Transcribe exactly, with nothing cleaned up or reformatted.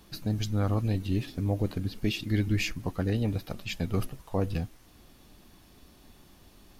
Совместные международные действия могут обеспечить грядущим поколениям достаточный доступ к воде.